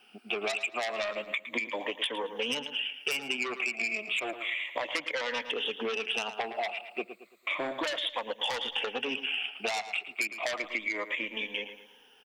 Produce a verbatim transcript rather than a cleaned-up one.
the rest of Northern Ireland, we voted to remain in the European Union. So I think Earnach is a great example of the progress and the positivity that being part of the European Union